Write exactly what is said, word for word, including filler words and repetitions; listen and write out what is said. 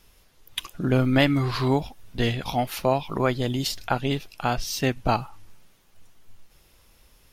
Le même jour, des renforts loyalistes arrivent à Sebha.